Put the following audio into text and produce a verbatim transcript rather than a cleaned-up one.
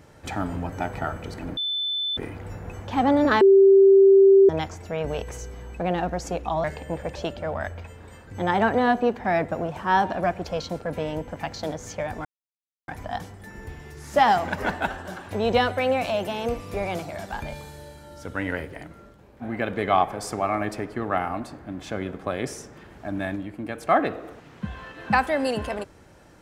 determine what that character is going to be. Kevin and I, the next three weeks, we're going to oversee all work and critique your work. And I don't know if you've heard, but we have a reputation for being perfectionists here at Martha. So, if you don't bring your A game, you're going to hear about it. So bring your A game. We got a big office, so why don't I take you around and show you the place, and then you can get started. After meeting Kevin,